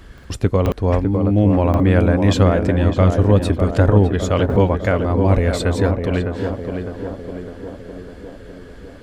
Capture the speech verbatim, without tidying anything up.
Mustikoilla tuo mummolla mieleen isoäitini, joka asui Ruotsinpöytään Ruukissa, oli kova käymään marjassa ja sieltä tuli